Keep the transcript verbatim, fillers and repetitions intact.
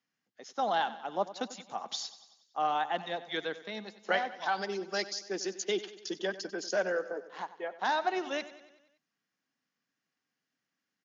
I still am. I love Tootsie Pops. Uh, and they're, you're their famous tagline. Right. How many licks does it take to get to the center of it? Yeah. How many licks?